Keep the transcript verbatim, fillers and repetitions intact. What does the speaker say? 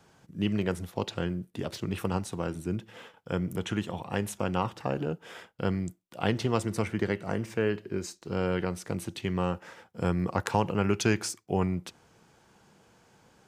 neben den ganzen Vorteilen, die absolut nicht von der Hand zu weisen sind, ähm, natürlich auch ein, zwei Nachteile. Ähm, ein Thema, was mir zum Beispiel direkt einfällt, ist äh, das ganze Thema ähm, Account Analytics und